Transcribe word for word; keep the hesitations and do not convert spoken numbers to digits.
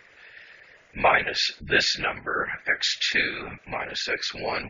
minus this number, x two minus x one,